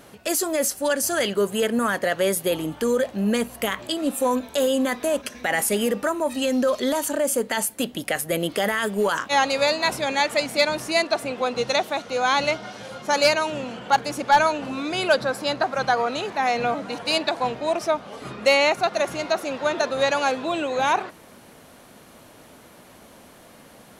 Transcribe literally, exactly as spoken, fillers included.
Es un esfuerzo del gobierno a través del INTUR, MEFCA, INIFON e INATEC para seguir promoviendo las recetas típicas de Nicaragua. A nivel nacional se hicieron ciento cincuenta y tres festivales, salieron, participaron mil ochocientos protagonistas en los distintos concursos. De esos trescientos cincuenta tuvieron algún lugar.